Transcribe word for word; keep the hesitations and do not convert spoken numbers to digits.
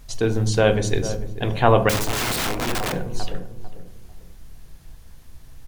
and services and calibrates habits.